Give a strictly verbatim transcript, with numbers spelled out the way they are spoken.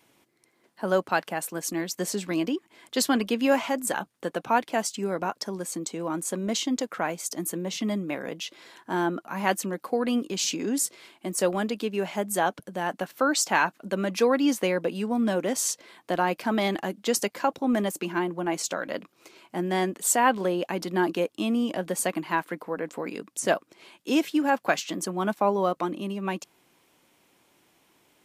Hello, podcast listeners. This is Randy. Just want to give you a heads up that the podcast you are about to listen to on submission to Christ and submission in marriage, um, I had some recording issues, and so I wanted to give you a heads up that the first half, the majority is there, but you will notice that I come in a, just a couple minutes behind when I started. And then, sadly, I did not get any of the second half recorded for you. So, if you have questions and want to follow up on any of my